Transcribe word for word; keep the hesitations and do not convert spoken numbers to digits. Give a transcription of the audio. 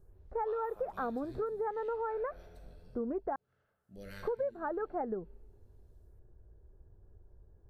খেলোয়াড়কে আমন্ত্রণ জানানো হয় না? তুমি তা খুবই ভালো খেলো।